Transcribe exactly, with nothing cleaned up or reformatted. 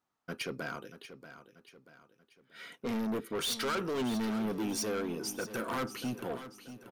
much about it. about it. about it. And if we're struggling in any of these areas, that there are people